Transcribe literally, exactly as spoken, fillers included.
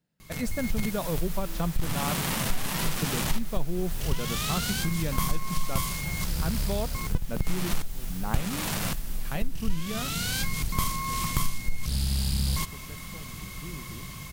Da ist dann schon wieder Europachampionat in der Kieferhof oder das Party-Turnier in Altenstadt? Antwort natürlich nein, kein Turnier.